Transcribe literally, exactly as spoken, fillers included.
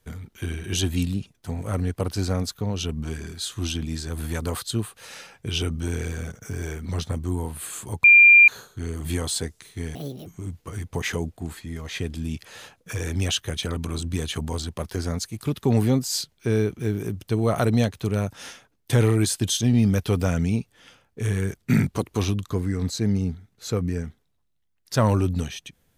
żywili tą armię partyzancką, żeby służyli za wywiadowców, żeby można było w okolicach wiosek, posiołków i osiedli mieszkać albo rozbijać obozy partyzanckie. Krótko mówiąc, to była armia, która terrorystycznymi metodami podporządkowującymi sobie całą ludność